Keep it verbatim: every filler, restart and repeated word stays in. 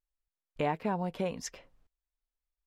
Ærkeamerikansk.